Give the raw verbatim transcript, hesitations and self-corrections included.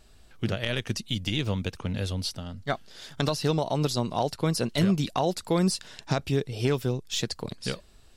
hoe dat eigenlijk het idee van Bitcoin is ontstaan. Ja, en dat is helemaal anders dan altcoins. En in ja. die altcoins heb je heel veel shitcoins. Ja.